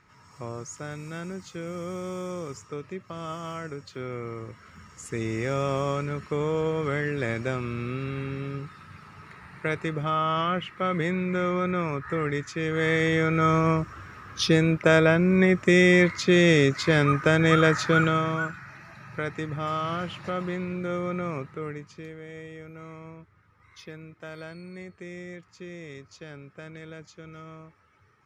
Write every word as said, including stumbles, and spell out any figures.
హోసన్ననుచు స్తుతి పాడుచు సియోనుకు వెళ్ళెదం. ప్రతి బాష్ప బిందువును తుడిచివేయును, చింతలన్నీ తీర్చి చెంత నిలచును. ప్రతి బాష్ప బిందువును తుడిచివేయును, చింతలన్నీ తీర్చి చెంత నిలచును.